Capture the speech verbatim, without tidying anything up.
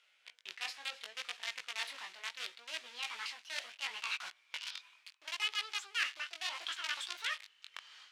Ikastaro teoriko praktiko batzuk antolatu ditugu bi mila hemezortzi urte honetarako. Guretan planito zein da, ba, ideo ikastaro bat eskaintzea?